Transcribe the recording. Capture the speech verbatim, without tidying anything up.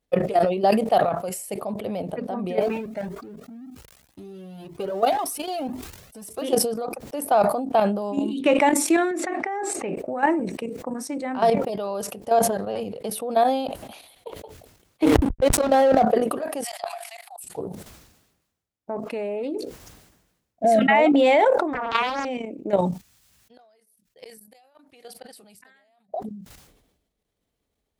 El piano y la guitarra pues se complementan Se también. complementan. Ujú. Y, pero bueno, sí, entonces pues eso es lo que te estaba contando. ¿Y, y qué canción sacaste? ¿Cuál? ¿Qué, cómo se llama? Ay, pero es que te vas a reír. Es una de, es una de una película que se llama Crepúsculo. Ok. ¿Es una de Ajá. miedo? Como de- No. No, es, es de vampiros, pero es una historia de amor.